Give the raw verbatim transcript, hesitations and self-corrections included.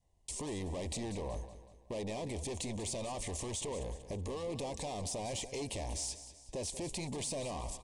Free right to your door. Right now, get fifteen percent off your first order at burrow dot com slash A C A S T. That's fifteen percent off.